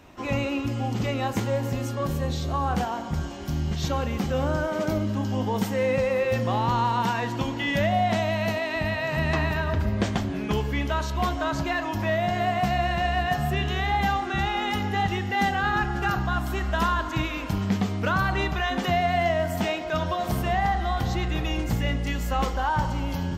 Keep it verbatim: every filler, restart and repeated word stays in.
Alguém por quem às vezes você chora, chore tanto por você, mais do que eu. No fim das contas quero ver se realmente ele terá capacidade pra lhe prender, se então você longe de mim sentir saudade.